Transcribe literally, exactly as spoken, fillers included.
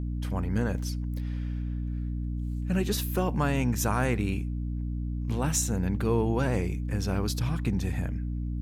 twenty minutes. And I just felt my anxiety lessen and go away as I was talking to him.